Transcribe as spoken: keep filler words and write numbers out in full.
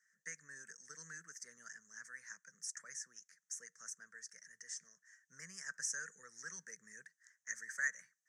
Big Mood, Little Mood with Daniel M. Lavery happens twice a week. Slate Plus members get an additional mini episode or Little Big Mood every Friday.